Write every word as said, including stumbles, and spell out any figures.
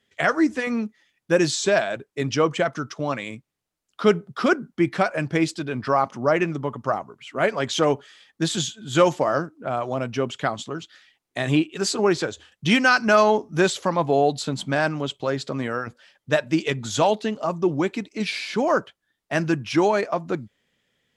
everything that is said in Job chapter twenty could, could be cut and pasted and dropped right into the book of Proverbs, right? Like, so this is Zophar, uh, one of Job's counselors. And he, this is what he says. Do you not know this from of old, since man was placed on the earth, that the exalting of the wicked is short, and the joy of the